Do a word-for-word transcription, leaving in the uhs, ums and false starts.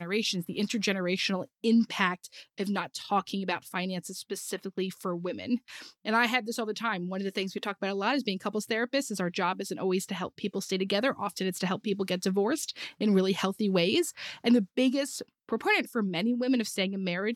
generations, the intergenerational impact of not talking about finances specifically for women. And I had this all the time. One of the things we talk about a lot is being couples therapists is our job isn't always to help people stay together. Often it's to help people get divorced in really healthy ways. And the biggest proponent for many women of staying in marriage